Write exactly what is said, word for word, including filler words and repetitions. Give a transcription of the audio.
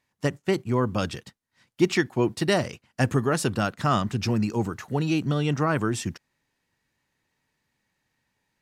that fit your budget. Get your quote today at Progressive dot com to join the over twenty-eight million drivers who